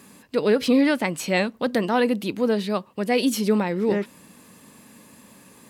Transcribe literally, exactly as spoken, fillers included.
就我就平时就攒钱，我等到了一个底部的时候，我再一起就买入。